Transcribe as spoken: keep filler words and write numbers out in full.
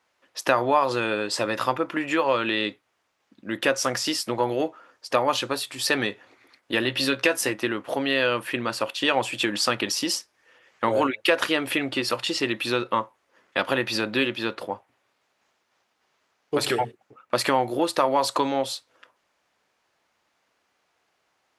Star Wars, euh, ça va être un peu plus dur euh, les le quatre, cinq, six. Donc en gros, Star Wars, je sais pas si tu sais, mais il y a l'épisode quatre, ça a été le premier euh, film à sortir. Ensuite, il y a eu le cinq et le six. Et en gros, Ouais. le quatrième film qui est sorti, c'est l'épisode un. Et après, l'épisode deux et l'épisode trois. Parce Ok. que, parce qu'en gros, Star Wars commence